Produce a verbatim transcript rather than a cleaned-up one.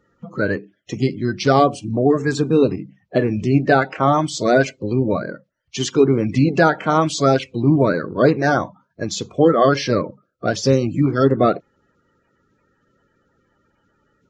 credit to get your jobs more visibility at Indeed.com slash Blue Wire. Just go to Indeed.com slash Blue Wire right now and support our show by saying you heard about it.